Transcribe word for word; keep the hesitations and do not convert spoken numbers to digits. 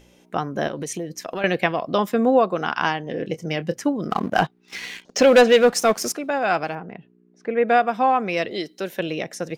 och beslutsfattande, vad det nu kan vara. De förmågorna är nu lite mer betonande. Tror du att vi vuxna också skulle behöva öva det här mer? Skulle vi behöva ha mer ytor för lek så att vi